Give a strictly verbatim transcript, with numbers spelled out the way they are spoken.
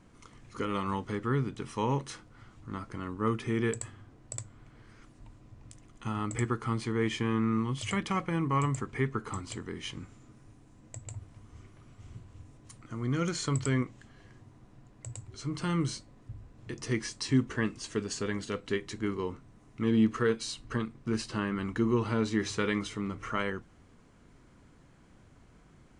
We've got it on roll paper, the default. We're not going to rotate it. Um, paper conservation. Let's try top and bottom for paper conservation. And we notice something. Sometimes it takes two prints for the settings to update to Google. Maybe you press print this time and Google has your settings from the prior.